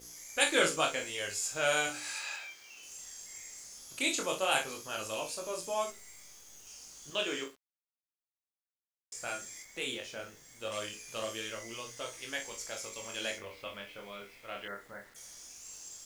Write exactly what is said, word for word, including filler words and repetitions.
Packers Buccaneers. A két csapat találkozott már az alapszakaszban. Nagyon jó. Aztán teljesen darab, darabjaira hullottak. Én megkockáztatom, hogy a legrosszabb meccse volt Rodgersnek.